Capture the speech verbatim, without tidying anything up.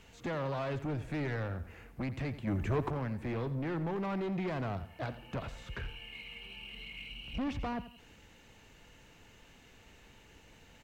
Sterilized with fear, we take you to a cornfield near Monon, Indiana at dusk. Here, Spot.